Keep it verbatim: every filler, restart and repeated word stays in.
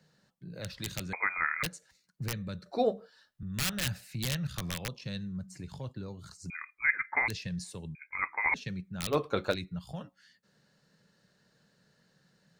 להשליך על זה בארץ, והם בדקו מה מאפיין חברות שהן מצליחות לאורך זמן, זה שהן שורדות, שהן מתנהלות כלכלית נכון,